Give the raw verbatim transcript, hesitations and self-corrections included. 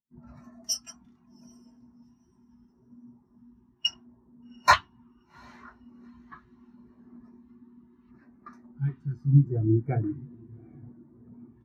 はい、じゃあ次じゃあにかいめ。